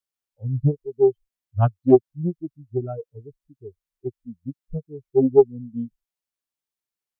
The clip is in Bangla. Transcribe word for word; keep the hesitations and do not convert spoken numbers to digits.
অন্ধ্রপ্রদেশ রাজ্যের তিরুপতি জেলায় অবস্থিত একটি বিখ্যাত শৈব মন্দির।